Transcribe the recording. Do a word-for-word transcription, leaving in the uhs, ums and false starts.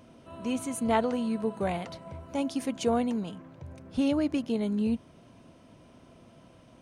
This is Natalie Ubel Grant. Thank you for joining me. Here we begin a new